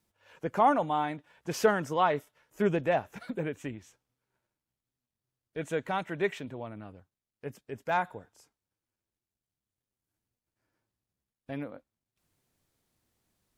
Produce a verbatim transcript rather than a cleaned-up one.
The carnal mind discerns life through the death that it sees. It's a contradiction to one another. It's, it's backwards. And